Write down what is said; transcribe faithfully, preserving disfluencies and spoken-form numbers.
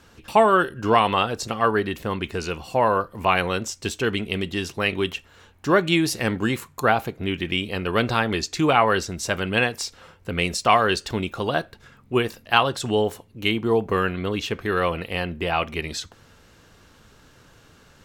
Horror drama. It's an R-rated film because of horror violence, disturbing images, language, drug use, and brief graphic nudity, and the runtime is two hours and seven minutes. The main star is Toni Collette, with Alex Wolff, Gabriel Byrne, Millie Shapiro, and Ann Dowd getting support.